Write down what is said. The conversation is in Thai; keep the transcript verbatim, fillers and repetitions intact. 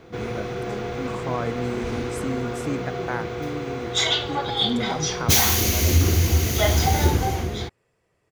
คอยมีซีนซีนต่างๆที่ที่จะต้องทำอะไร